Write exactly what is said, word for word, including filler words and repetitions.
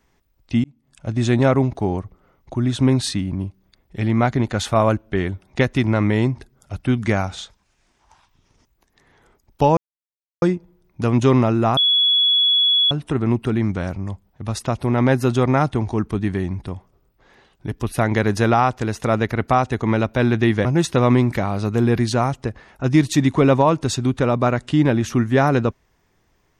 Ti a disegnare un cor, con gli smensini, e le macchine che sfava il pel, get in ment a tut gas. Poi, da un giorno all'altro è venuto l'inverno, è bastata una mezza giornata e un colpo di vento. Le pozzanghere gelate, le strade crepate come la pelle dei vecchi. Ma noi stavamo in casa, delle risate, a dirci di quella volta seduti alla baracchina lì sul viale, dopo